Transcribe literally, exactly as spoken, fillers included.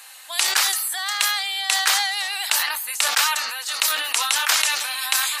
One desire, fantasy so hard that you wouldn't wanna be a